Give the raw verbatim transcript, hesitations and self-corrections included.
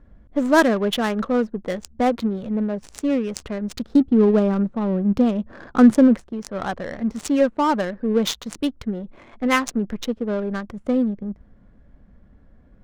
His letter, which I enclose with this, begged me in the most serious terms to keep you away on the following day, on some excuse or other, and to see your father, who wished to speak to me, and asked me particularly not to say anything to